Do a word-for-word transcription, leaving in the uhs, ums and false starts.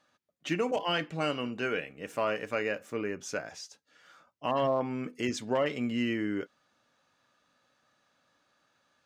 Do you know what I plan on doing if I if I get fully obsessed? Um, is writing you